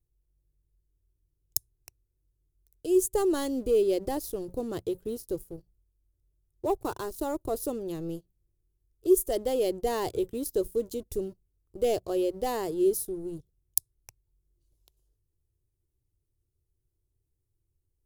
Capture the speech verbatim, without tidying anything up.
Easter Monday yɛda sonko ma Ekristofo. Wɔkɔ asɔre kɔsom Nyame. Easter da yɛda a Ekristofo gyitum dɛ ɔyɛ da a Yesu wi.